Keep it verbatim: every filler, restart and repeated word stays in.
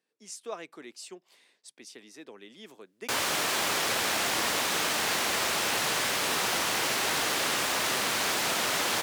Histoire et collection, spécialisée dans les livres des...